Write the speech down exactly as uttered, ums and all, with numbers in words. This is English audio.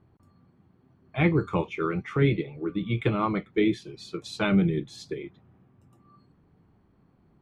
Agriculture and trading were the economic basis of Samanid state.